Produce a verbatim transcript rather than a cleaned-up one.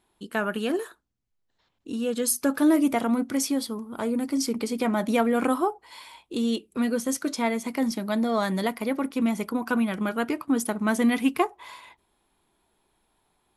y Gabriela. Y ellos tocan la guitarra muy precioso. Hay una canción que se llama Diablo Rojo y me gusta escuchar esa canción cuando ando en la calle porque me hace como caminar más rápido, como estar más enérgica.